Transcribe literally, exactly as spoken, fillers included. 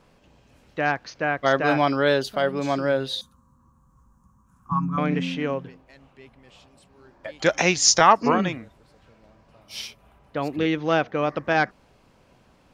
Stack, stack, Fire stack. Bloom on Riz, Fire Bloom on Riz. I'm going to shield. Hey, stop running. Don't leave left, go out the back.